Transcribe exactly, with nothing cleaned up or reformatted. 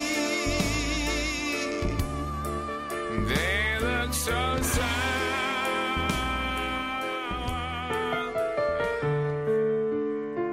They look so sad.